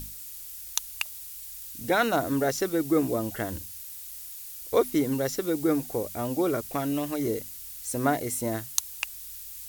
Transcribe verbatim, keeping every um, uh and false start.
Ghana Mbrasebegwem wankran. Ofi Mbrasebegwem ko Angola kwan no ho ye sema esia.